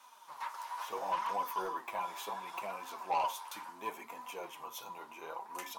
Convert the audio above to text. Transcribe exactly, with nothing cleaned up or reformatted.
So on point for every county, so many counties have lost significant judgments in their jail recently.